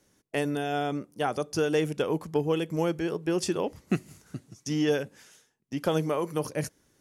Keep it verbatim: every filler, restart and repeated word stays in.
En uh, ja, dat uh, leverde ook een behoorlijk mooi beeld, beeldje op. die, uh, die kan ik me ook nog echt